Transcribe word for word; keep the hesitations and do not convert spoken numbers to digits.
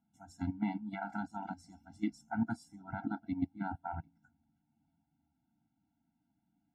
Recentment hi ha altres obres i afegits que han desfigurat la primitiva fàbrica.